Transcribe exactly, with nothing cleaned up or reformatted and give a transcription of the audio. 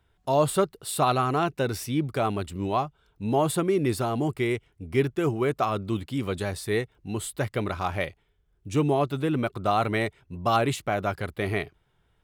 اوسط سالانہ ترسیب کا مجموعہ موسمی نظاموں کے گرتے ہوئے تعدد کی وجہ سے مستحکم رہا ہے جو معتدل مقدار میں بارش پیدا کرتے ہیں۔